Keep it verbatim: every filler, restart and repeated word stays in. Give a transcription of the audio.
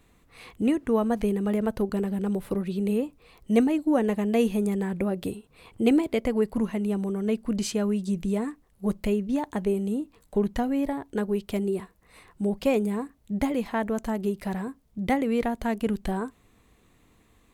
Nĩ ũndũ wa mathĩna marĩa matũnganaga namo bũrũri-inĩ, nĩ maiguanaga na ihenya na andũ angĩ. Nĩ mendete gwĩkuruhania mũno na ikundi cia ũigithia, gũteithia athĩni, kũruta wĩra na gwĩkenia. Mũkenya ndarĩ handũ atangĩikara, ndarĩ wĩra atangĩruta,